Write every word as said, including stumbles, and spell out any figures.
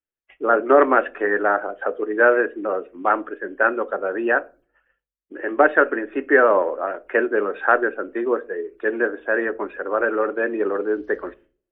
las normas que las autoridades nos van presentando cada día, en base al principio aquel de los sabios antiguos de que es necesario conservar el orden y el orden te